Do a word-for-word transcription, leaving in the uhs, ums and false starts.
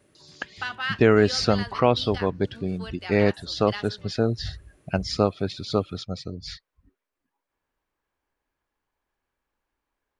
There is some crossover between the air-to-surface missiles and surface-to-surface missiles.